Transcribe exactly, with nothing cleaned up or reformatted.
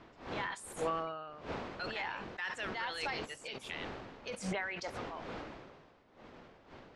Yes. Whoa. Okay. Yeah. That's a That's really good distinction. It's, it's very difficult.